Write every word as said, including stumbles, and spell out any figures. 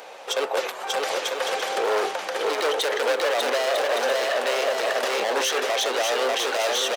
চল করে চল চল তো এইটা হচ্ছে একটা ব্যাপার। আমরা আমরা এখানে মানুষের পাশে দাঁড়ানোর কাজ